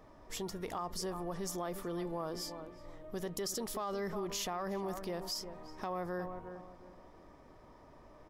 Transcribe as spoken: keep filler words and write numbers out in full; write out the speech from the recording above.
to the opposite of what his life really was, with a distant father who would shower him with gifts. However,